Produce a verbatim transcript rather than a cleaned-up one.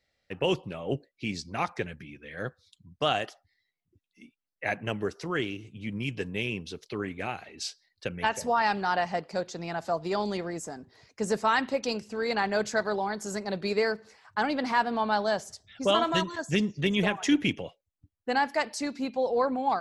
They both know he's not going to be there, but at number three, you need the names of three guys to make That's that why I'm not a head coach in the N F L. The only reason, because if I'm picking three and I know Trevor Lawrence isn't going to be there, I don't even have him on my list. He's well, not on my then, list. Then, then you have two people. Then I've got two people or more.